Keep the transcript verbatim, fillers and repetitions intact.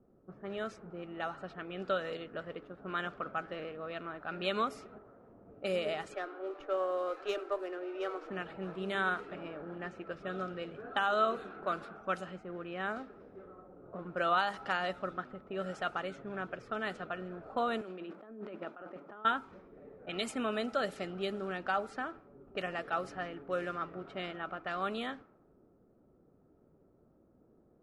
Los años del avasallamiento de los derechos humanos por parte del gobierno de Cambiemos. Eh, hacía mucho tiempo que no vivíamos en Argentina eh, una situación donde el Estado, con sus fuerzas de seguridad, comprobadas cada vez por más testigos, desaparece una persona, desaparece un joven, un militante que aparte estaba en ese momento defendiendo una causa, que era la causa del pueblo mapuche en la Patagonia.